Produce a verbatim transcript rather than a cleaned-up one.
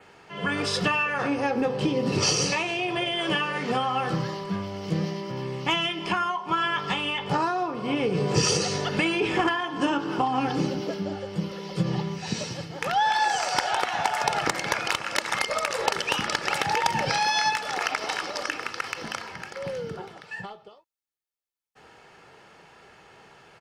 Rooster, we have no kids. Came in our yard and caught my aunt. Oh yeah, behind the barn.